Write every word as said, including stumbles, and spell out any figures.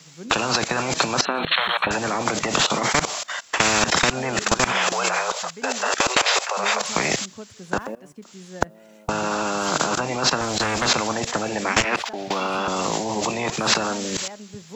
كلام زي كده ممكن مثلا في اغاني لعمرو دياب بصراحه تخلي الكلام اغاني مثلا زي مثلا اغنيه تملي معاك واغنيه مثلا